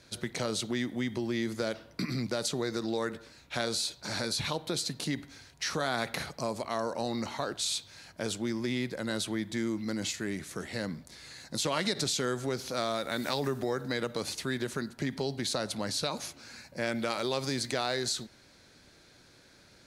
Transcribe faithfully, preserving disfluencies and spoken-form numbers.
because we, we believe that that's the way the Lord has, has helped us to keep track of our own hearts as we lead and as we do ministry for him. And so I get to serve with uh, an elder board made up of three different people besides myself. And uh, I love these guys.